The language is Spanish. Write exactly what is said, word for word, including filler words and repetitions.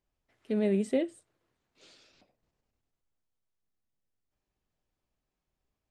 ¿Qué me dices?